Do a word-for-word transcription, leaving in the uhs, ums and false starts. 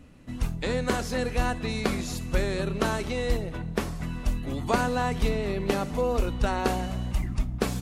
Ένας εργάτης πέρναγε, κουβάλαγε μια πόρτα